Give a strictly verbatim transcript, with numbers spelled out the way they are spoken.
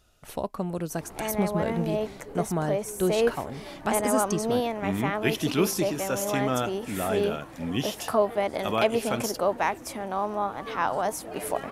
vorkommen, wo du sagst, das muss man irgendwie nochmal durchkauen? Was ist es diesmal? Mhm. Richtig lustig ist das Thema leider nicht, aber ich fand's